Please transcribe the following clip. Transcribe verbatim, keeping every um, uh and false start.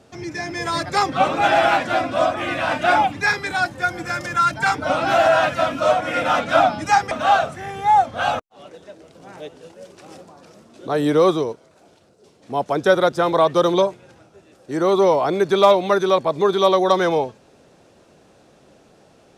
ఇదేమి రాజ్యం దొంగల రాజ్యం దోపిడీ రాజ్యం ఇదేమి రాజ్యం ఇదేమి రాజ్యం దొంగల రాజ్యం దోపిడీ రాజ్యం ఇదేమి నా ఈరోజు మా పంచాయతీరాజ్ ఛాంబర్ ఆధ్వర్యంలో ఈరోజు అన్ని జిల్లా ఉమ్మడి జిల్లాలు పదమూడు జిల్లాల్లో కూడా మేము